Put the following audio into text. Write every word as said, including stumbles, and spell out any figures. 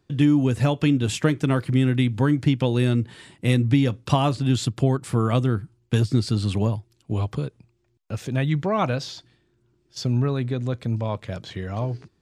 do with helping to strengthen our community, bring people in, and be a positive support for other businesses as well. Well put. Now, you brought us some really good-looking ball caps here. I'll